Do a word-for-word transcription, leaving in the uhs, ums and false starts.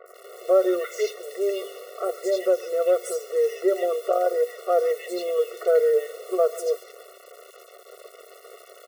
va reuși din agenda dumneavoastră de demontare a regimului pe care l-ați